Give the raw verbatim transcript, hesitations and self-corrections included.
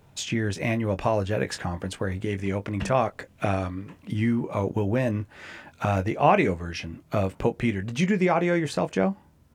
last year's annual apologetics conference where he gave the opening talk, um, you uh, will win uh, the audio version of Pope Peter. Did you do the audio yourself, Joe?